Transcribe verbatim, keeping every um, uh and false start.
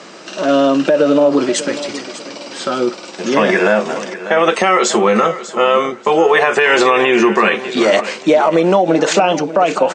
um, better than I would have expected. So, yeah. Try and get it out now. Yeah, well, the carrot's a winner, um, but what we have here is an unusual break. Yeah, yeah. I mean, normally the flange will break off